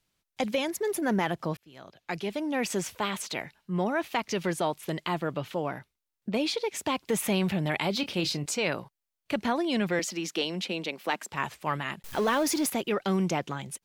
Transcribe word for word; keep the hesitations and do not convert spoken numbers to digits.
Advancements in the medical field are giving nurses faster, more effective results than ever before. They should expect the same from their education, too. Capella University's game-changing FlexPath format allows you to set your own deadlines